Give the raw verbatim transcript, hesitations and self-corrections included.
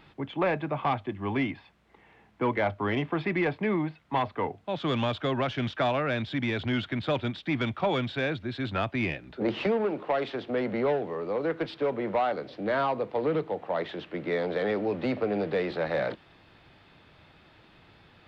which led to the hostage release. Bill Gasparini for C B S News, Moscow. Also in Moscow, Russian scholar and C B S News consultant Stephen Cohen says this is not the end. The human crisis may be over, though there could still be violence. Now the political crisis begins, and it will deepen in the days ahead.